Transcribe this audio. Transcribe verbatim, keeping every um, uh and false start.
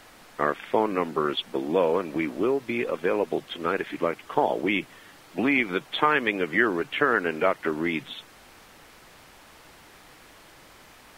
Our phone number is below, and we will be available tonight if you'd like to call. We believe the timing of your return and Doctor Reed's